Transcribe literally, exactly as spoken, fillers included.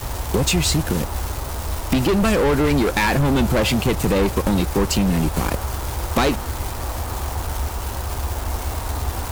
What's your secret? Begin by ordering your at-home impression kit today for only fourteen ninety-five. Bye.